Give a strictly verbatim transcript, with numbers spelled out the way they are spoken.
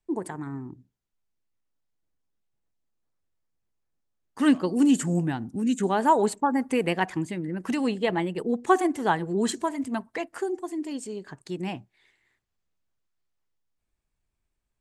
거잖아. 그러니까 운이 좋으면 운이 좋아서 오십 퍼센트에 내가 당첨이 되면 그리고 이게 만약에 오 퍼센트도 아니고 오십 퍼센트면 꽤 큰 퍼센테이지 같긴 해.